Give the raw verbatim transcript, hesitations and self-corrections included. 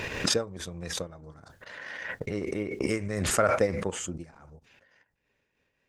Diciamo mi sono messo a lavorare e, e- e nel frattempo studiavo.